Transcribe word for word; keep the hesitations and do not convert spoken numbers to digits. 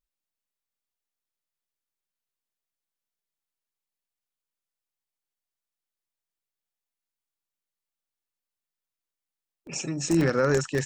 Sí, sí, ¿verdad? Es que